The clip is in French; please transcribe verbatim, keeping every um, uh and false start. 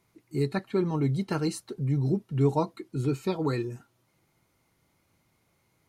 et est actuellement le guitariste du groupe de rock The Farewell.